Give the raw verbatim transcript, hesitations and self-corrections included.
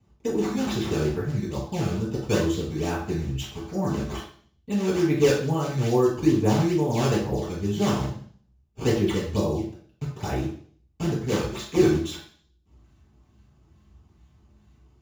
It was necessary for him to go home at the close of the afternoon's performance in order to get one or two valuable articles of his own, such as a boat, a kite, and a pair of scoots.